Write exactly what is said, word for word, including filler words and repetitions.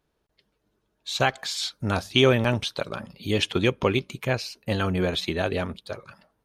Sachs nació en Ámsterdam y estudió políticas en la Universidad de Ámsterdam.